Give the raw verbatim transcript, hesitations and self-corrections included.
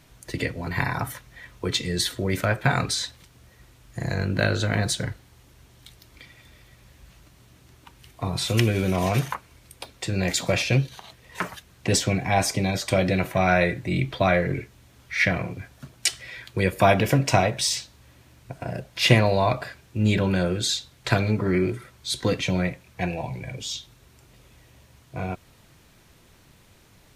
to get one half, which is forty-five pounds. And that is our answer. Awesome, moving on to the next question. This one asking us to identify the pliers shown. We have five different types: uh, channel lock, needle nose, tongue and groove, split joint, and long nose. Uh,